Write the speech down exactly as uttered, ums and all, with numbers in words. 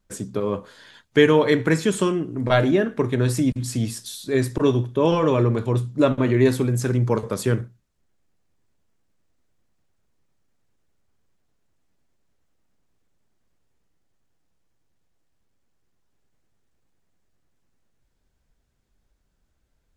y todo. Pero en precios son, varían, porque no sé si, si es productor o a lo mejor la mayoría suelen ser de importación.